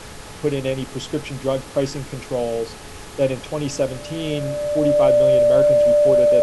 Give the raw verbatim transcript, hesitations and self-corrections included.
put in any prescription drug pricing controls, that in twenty seventeen, forty-five million Americans reported that